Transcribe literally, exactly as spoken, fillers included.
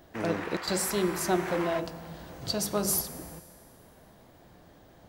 But it just seemed something that just was